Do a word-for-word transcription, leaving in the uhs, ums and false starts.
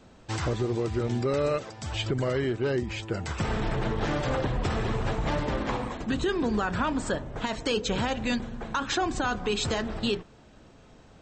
Azərbaycanda ictimai rəy işləmir. Bütün bunlar hamısı həftə içi hər gün axşam saat beşdən yeddiyə.